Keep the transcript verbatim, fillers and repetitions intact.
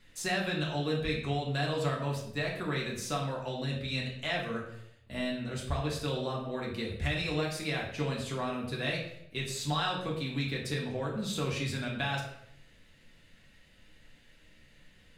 Seven Olympic gold medals, our most decorated summer Olympian ever, and there's probably still a lot more to give. Penny Oleksiak joins Toronto today. It's Smile Cookie Week at Tim Hortons, so she's an ambassador.